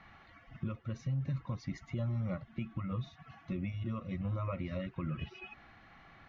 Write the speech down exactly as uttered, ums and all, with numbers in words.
Los presentes consistían en artículos de vidrio en una variedad de colores.